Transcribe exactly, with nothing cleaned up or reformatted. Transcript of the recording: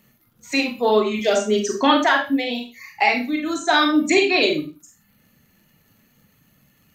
Simple, you just need to contact me and we do some digging.